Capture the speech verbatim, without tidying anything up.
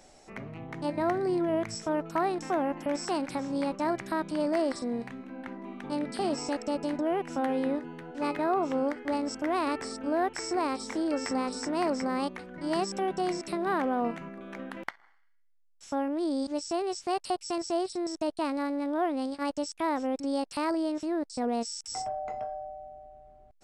It only works for zero point four percent of the adult population. In case it didn't work for you, Lenovo, when scratched, looks slash feels slash smells like yesterday's tomorrow. For me, the synesthetic sensations began on the morning I discovered the Italian Futurists.